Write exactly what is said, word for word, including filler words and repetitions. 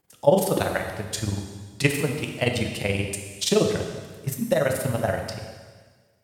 also directed to differently educate children. Isn't there a similarity?